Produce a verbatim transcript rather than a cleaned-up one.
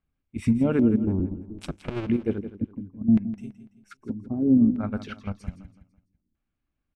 I signori del blues, leader dei componenti, scompaiono dalla circolazione.